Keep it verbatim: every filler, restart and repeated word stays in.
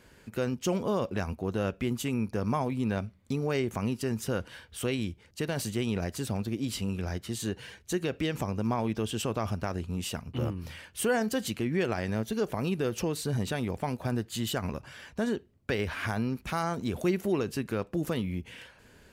跟中俄两国的边境的贸易呢，因为防疫政策，所以这段时间以来，自从这个疫情以来，其实这个边防的贸易都是受到很大的影响的。嗯、虽然这几个月来呢，这个防疫的措施很像有放宽的迹象了，但是北韩它也恢复了这个部分与